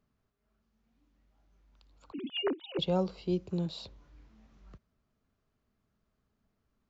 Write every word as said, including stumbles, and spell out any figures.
включить сериал фитнес